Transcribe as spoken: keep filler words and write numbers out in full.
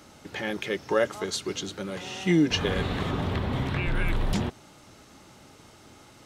Pancake Breakfast, which has been a huge hit.